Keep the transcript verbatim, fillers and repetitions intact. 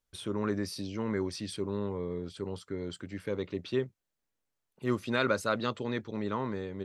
selon les décisions, mais aussi selon, heu, selon ce que ce que tu fais avec les pieds et au final, bah, ça a bien tourné pour Milan, mais mais